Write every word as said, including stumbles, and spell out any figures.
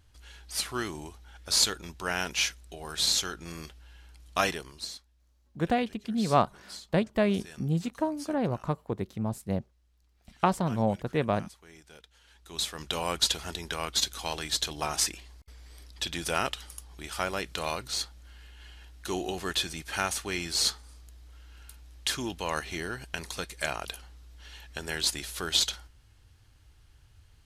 through a certain branch or certain items. 具体的にはだいたいにじかんぐらいは確保できますね。朝の例えば goes from dogs to hunting dogs to collies to lassie. To do that, we highlight dogs, go over to the Pathways toolbar here and click Add. And there's the first